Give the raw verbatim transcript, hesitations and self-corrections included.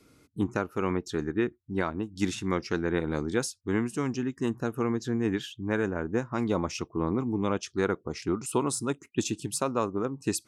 interferometreleri yani girişim ölçerleri ele alacağız. Bölümümüzde öncelikle interferometre nedir, nerelerde, hangi amaçla kullanılır bunları açıklayarak başlıyoruz. Sonrasında kütle çekimsel dalgaların tespit